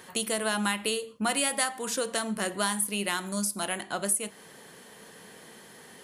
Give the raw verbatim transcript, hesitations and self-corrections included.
ભક્તિ કરવા માટે મર્યાદા પુરુષોત્તમ ભગવાન શ્રી રામનું સ્મરણ અવશ્ય